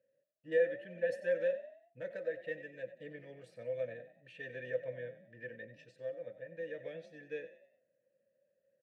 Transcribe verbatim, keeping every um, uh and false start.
Diğer bütün nesllerde ne kadar kendinden emin olursan ol, hani bir şeyleri yapamayabilirim endişesi vardı ama ben de yabancı dilde